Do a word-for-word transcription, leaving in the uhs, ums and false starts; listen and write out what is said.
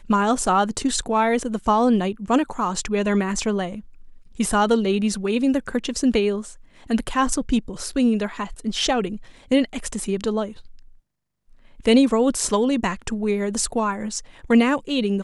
Myles saw the two squires of the fallen knight run across to where their master lay. He saw the ladies waving their kerchiefs and veils, and the castle people swinging their hats and shouting in an ecstasy of delight. Then he rode slowly back to where the squires were now aiding the